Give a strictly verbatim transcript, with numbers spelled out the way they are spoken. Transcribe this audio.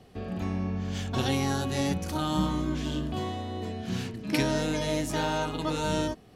Rien d'étrange que les arbres